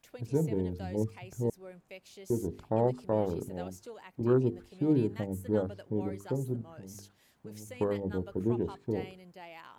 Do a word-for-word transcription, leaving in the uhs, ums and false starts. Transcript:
twenty-seven of those cases were infectious in the community, so they were still active in the community, and that's the number that worries us the most. We've seen that number crop up day in and day out.